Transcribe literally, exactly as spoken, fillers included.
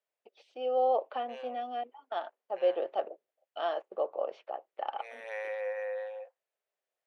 歴史を感じうん。ながら食べうん。る食べがすごく美味しかった。へえ。